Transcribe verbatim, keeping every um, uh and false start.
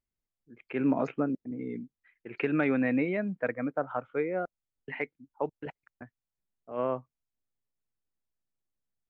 الكلمة أصلا يعني، الكلمة يونانيا ترجمتها الحرفية الحكمة، حب الحكمة. اه.